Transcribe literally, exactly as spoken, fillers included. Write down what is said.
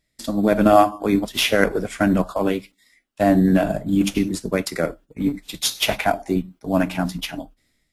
on the webinar, or you want to share it with a friend or colleague, then uh, YouTube is the way to go. You just check out the, the One Accounting channel.